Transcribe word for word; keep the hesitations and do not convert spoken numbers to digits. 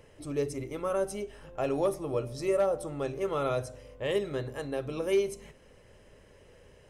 ثلاثي الإماراتي الوصل والفجيرة ثم الإمارات، علما أن بالغيت